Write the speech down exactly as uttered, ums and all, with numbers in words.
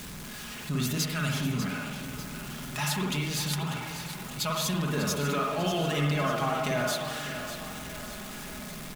It was this kind of hero. That's what Jesus is like. So I'll just end with this. There's an old N P R podcast